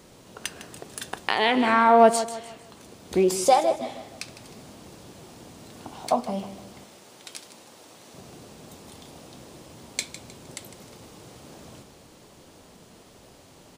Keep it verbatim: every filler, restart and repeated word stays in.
And now let's reset it. Okay.